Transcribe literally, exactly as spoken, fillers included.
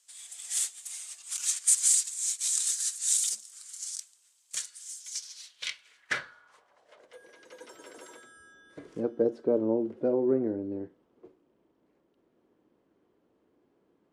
Yep, that's got an old bell ringer in there.